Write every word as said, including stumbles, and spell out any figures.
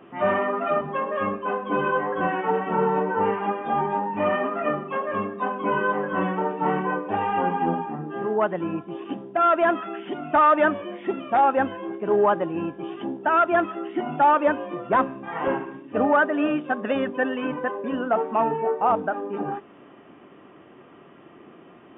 Skråda lite, skjuta av igen, skjuta av igen, skjuta av igen. Skråda lite, skjuta av igen, skjuta av igen, ja. Skråda lite, dvete lite, pilla små och adda till.